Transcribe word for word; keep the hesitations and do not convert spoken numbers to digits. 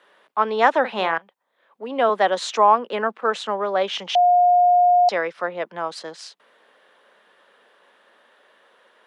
On the other hand, we know that a strong interpersonal relationship is necessary for hypnosis.